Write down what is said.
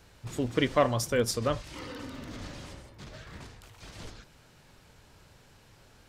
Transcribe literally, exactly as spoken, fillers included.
Full free фарм остается, да?